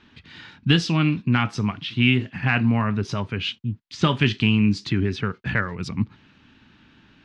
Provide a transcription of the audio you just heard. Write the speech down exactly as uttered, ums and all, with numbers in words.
This one, not so much. He had more of the selfish, selfish gains to his her- heroism.